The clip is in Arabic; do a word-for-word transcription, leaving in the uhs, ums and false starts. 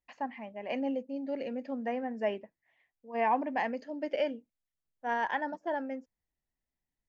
أحسن حاجة، لإن الاتنين دول قيمتهم دايمًا زايدة، وعمر ما قيمتهم بتقل، فأنا مثلًا من